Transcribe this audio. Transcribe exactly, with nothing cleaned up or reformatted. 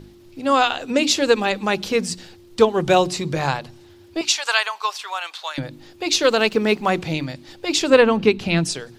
You know, uh, make sure that my, my kids don't rebel too bad. Make sure that I don't go through unemployment. Make sure that I can make my payment. Make sure that I don't get cancer.